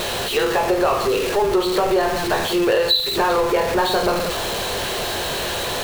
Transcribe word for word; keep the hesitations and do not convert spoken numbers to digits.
kilka tygodni. Fundusz Zdrowia w takim szpitalu jak nasza to